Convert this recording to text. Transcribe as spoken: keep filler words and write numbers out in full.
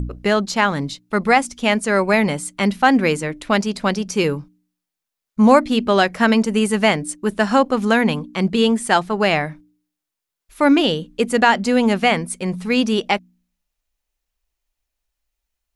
Build Challenge for Breast Cancer Awareness and Fundraiser twenty twenty-two. More people are coming to these events with the hope of learning and being self-aware. For me, it's about doing events in three D